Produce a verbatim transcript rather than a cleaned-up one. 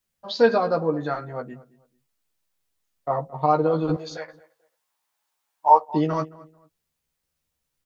सबसे ज्यादा बोली जाने वाली। आप हार जाओ जल्दी से। और तीनों